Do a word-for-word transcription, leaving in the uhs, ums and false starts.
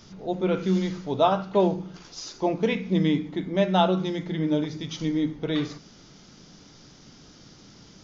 operativnih podatkov s konkretnimi mednarodnimi kriminalističnimi preiskavami.